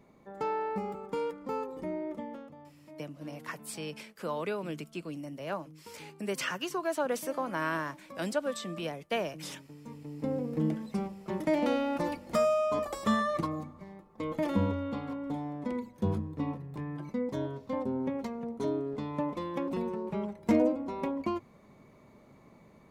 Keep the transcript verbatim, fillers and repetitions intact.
때문에 같이 그 어려움을 느끼고 있는데요. 근데 자기소개서를 쓰거나 면접을 준비할 때